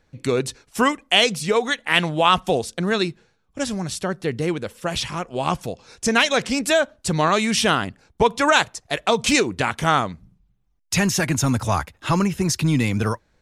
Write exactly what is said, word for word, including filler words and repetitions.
goods, fruit, eggs, yogurt, and waffles. And really, who doesn't want to start their day with a fresh, hot waffle? Tonight, La Quinta, tomorrow you shine. Book direct at L Q dot com. Ten seconds on the clock. How many things can you name that are